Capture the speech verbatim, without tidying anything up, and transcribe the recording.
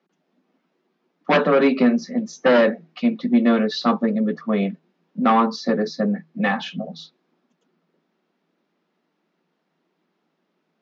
Puerto Ricans instead came to be known as something in between, non-citizen nationals.